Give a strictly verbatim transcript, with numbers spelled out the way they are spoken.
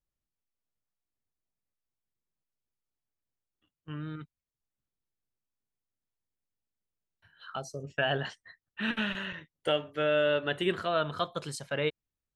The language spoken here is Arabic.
مم. حصل فعلا. طب آه، ما تيجي نخ- نخطط لسفرية.